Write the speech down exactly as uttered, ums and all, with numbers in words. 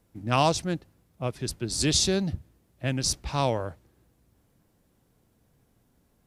acknowledgement of his position and his power